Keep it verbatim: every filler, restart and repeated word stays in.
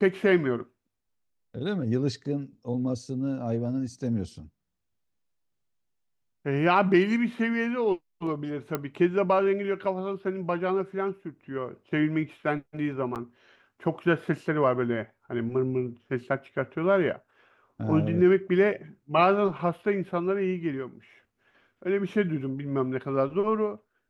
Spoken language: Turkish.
pek sevmiyorum. Öyle mi? Yılışkın olmasını hayvanın istemiyorsun. E, ya belli bir seviyede ol- olabilir tabii. Kedi de bazen gidiyor kafasını senin bacağına falan sürtüyor. Sevilmek istendiği zaman. Çok güzel sesleri var böyle. Hani mır mır sesler çıkartıyorlar ya. Ha, Onu evet. dinlemek bile bazen hasta insanlara iyi geliyormuş. Öyle bir şey duydum. Bilmem ne kadar doğru.